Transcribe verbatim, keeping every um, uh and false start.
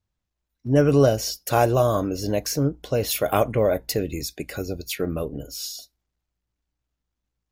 Nevertheless, Tai Lam is an excellent place for outdoor activities because of its remoteness.